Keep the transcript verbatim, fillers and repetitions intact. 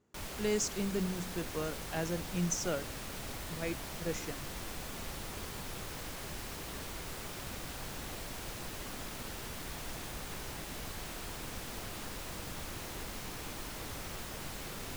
placed in the newspaper as an insert. White Russian.